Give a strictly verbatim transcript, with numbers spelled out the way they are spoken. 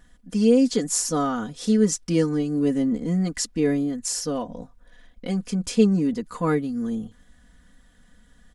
The agent saw he was dealing with an inexperienced soul and continued accordingly.